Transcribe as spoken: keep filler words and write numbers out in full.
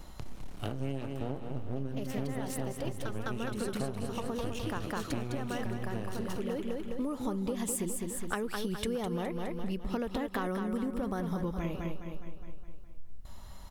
একেটা ৰাস্তাতে আমাৰ সকলৰ কাষতে আমাৰ দোকানখন খুলি মোৰ সন্দেহ আছিল আৰু সেইটোৱে আমাৰ বিফলতাৰ কাৰণ বুলিও প্ৰমাণ হ'ব পাৰে।